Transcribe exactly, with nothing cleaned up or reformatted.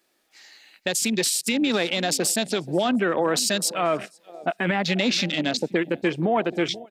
that seem to stimulate in us a sense of wonder or a sense of uh, imagination in us, that, there, that there's more, that there's